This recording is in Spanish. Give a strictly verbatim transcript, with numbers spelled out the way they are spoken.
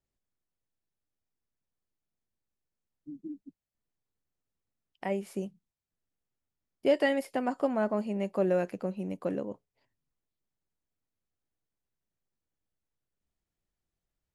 Ahí sí. Yo también me siento más cómoda con ginecóloga que con ginecólogo.